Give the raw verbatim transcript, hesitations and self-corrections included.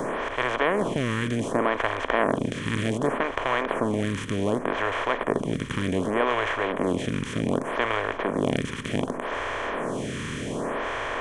It is very hard and semi-transparent, and has different points from whence the light is reflected with a kind of yellowish radiation somewhat similar to the eyes of cats.